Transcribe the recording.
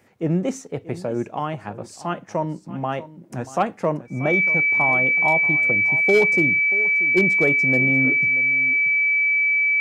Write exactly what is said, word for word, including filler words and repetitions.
In this episode, I have a Cytron, My, a Cytron Maker Pi R P twenty forty, integrating the new